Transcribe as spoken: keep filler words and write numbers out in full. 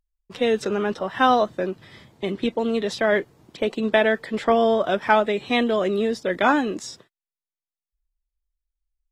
kids and the mental health, and, and people need to start taking better control of how they handle and use their guns.